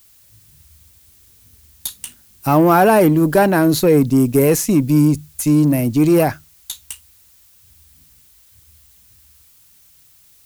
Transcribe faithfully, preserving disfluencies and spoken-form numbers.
Àwọn ará ìlú Ghana ń sọ èdè Gẹ̀ẹ́sì bíi ti Nàìjíríà.